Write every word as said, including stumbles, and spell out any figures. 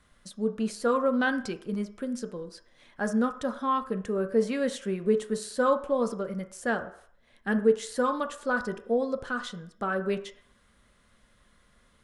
would be so romantic in his principles as not to hearken to a casuistry which was so plausible in itself, and which so much flattered all the passions by which